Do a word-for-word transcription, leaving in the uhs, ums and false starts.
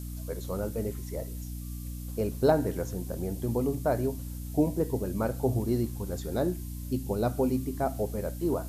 personas beneficiarias. El Plan de Reasentamiento Involuntario cumple con el marco jurídico nacional y con la política operativa